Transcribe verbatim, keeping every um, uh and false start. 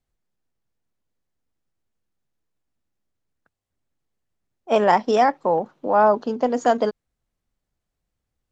El ajiaco. Wow, qué interesante.